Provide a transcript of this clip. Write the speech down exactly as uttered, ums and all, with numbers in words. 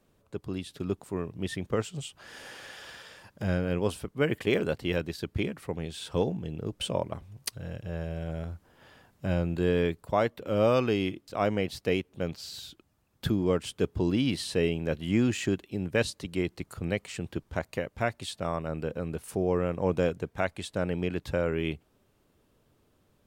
the police to look for missing persons. And it was f- very clear that he had disappeared from his home in Uppsala. Uh, and uh, quite early, I made statements towards the police saying that you should investigate the connection to Pak- Pakistan and the, and the foreign or the, the Pakistani military